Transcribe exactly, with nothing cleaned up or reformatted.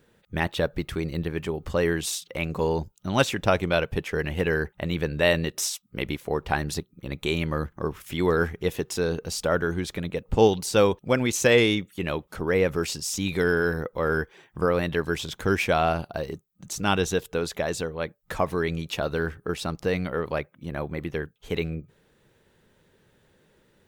matchup between individual players angle, unless you're talking about a pitcher and a hitter. And even then, it's maybe four times in a game or, or fewer if it's a, a starter who's going to get pulled. So when we say, you know, Correa versus Seager or Verlander versus Kershaw, uh, it, it's not as if those guys are like covering each other or something, or like, you know, maybe they're hitting